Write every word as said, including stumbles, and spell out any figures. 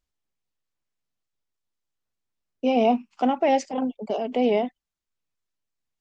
Iya ya, kenapa ya sekarang nggak ada ya?